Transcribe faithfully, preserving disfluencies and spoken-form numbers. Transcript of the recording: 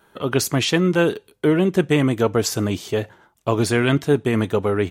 agus mar sin de uaireanta bé me gobar san oíche agus uaireanta bé me gobar